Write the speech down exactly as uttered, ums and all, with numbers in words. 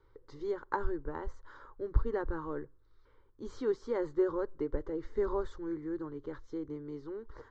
Dvir Arubas ont pris la parole. Ici aussi, à Sderot, des batailles féroces ont eu lieu dans les quartiers et des maisons